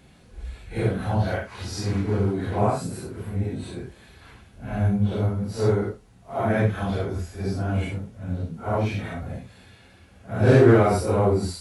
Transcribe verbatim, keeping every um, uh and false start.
get in contact to see whether we could license it if we needed to. And um, so I made contact with his management and the publishing company, and they realised that I was